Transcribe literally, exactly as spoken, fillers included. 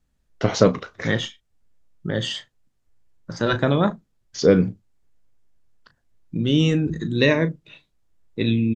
تحسب لك. ماشي. ماشي. أسألك أنا بقى. اسألني. مين اللاعب